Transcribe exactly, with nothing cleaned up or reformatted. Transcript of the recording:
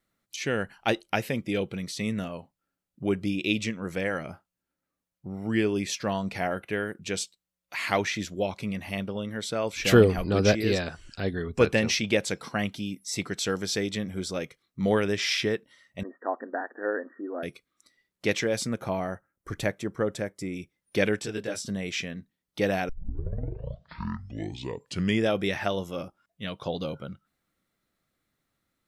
Sure. I, I think the opening scene, though, would be Agent Rivera. Really strong character, just how she's walking and handling herself, showing True. how no, good that, she is. Yeah, I agree with but that. But then too. she gets a cranky Secret Service agent who's like, more of this shit, and he's talking back to her, and she like, get your ass in the car, protect your protectee, get her to the destination, get out of it. Blows up. To me, that would be a hell of a, you know, cold open.